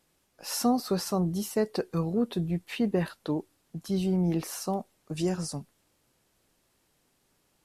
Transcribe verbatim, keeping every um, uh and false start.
cent soixante-dix-sept route du Puy Berthaud, dix-huit mille cent Vierzon